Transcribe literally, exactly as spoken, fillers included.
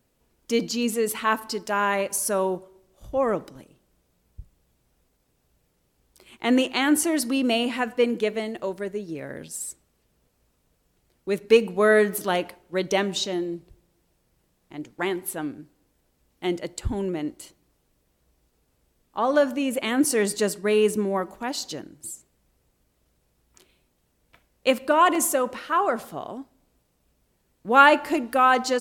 Did Jesus have to die so horribly? And the answers we may have been given over the years, with big words like redemption and ransom and atonement, all of these answers just raise more questions. If God is so powerful, why could God just